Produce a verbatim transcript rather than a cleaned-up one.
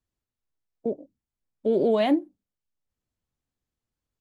오 오오엔?